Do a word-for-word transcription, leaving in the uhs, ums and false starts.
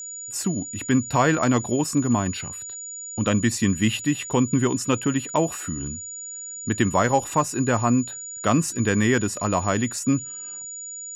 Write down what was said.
zu, ich bin Teil einer großen Gemeinschaft. Und ein bisschen wichtig konnten wir uns natürlich auch fühlen. Mit dem Weihrauchfass in der Hand, ganz in der Nähe des Allerheiligsten